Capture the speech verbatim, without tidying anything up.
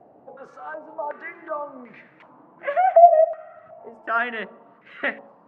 The size of our ding dong. It's tiny.